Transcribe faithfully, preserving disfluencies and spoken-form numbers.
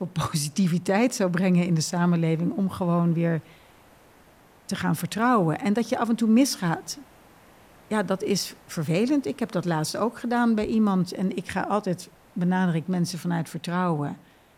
voor positiviteit zou brengen in de samenleving, om gewoon weer te gaan vertrouwen. En dat je af en toe misgaat, ja, dat is vervelend. Ik heb dat laatst ook gedaan bij iemand. En ik ga altijd, benader ik mensen vanuit vertrouwen.